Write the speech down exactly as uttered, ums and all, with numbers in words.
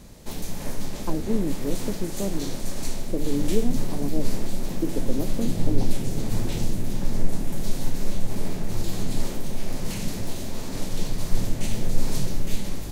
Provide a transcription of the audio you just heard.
Algunos de estos informes sobrevivieron a la guerra y se conocen en la